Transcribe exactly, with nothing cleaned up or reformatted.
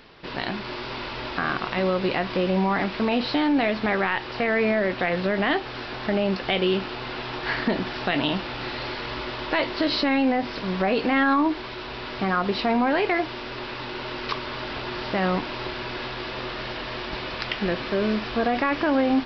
Uh, I will be updating more information. There's my rat terrier who drives her nuts. Her name's Eddie. It's funny. But just sharing this right now, and I'll be sharing more later. So, this is what I got going.